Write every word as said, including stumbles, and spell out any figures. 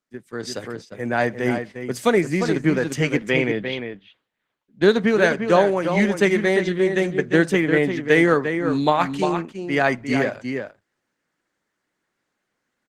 for a second. For a second. And I, they, and I, they, what's funny is these are the people that take advantage. They're the people that don't want you to take advantage of anything, but they're taking advantage. They are mocking the idea.